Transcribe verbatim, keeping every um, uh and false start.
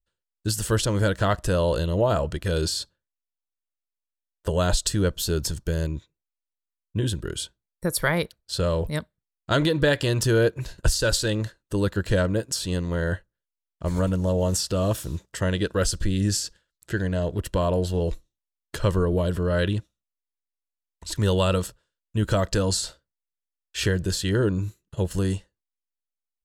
This is the first time we've had a cocktail in a while because the last two episodes have been News and Brews. That's right. So yep. I'm getting back into it, assessing the liquor cabinet, seeing where I'm running low on stuff and trying to get recipes, figuring out which bottles will cover a wide variety. There's going to be a lot of new cocktails shared this year, and hopefully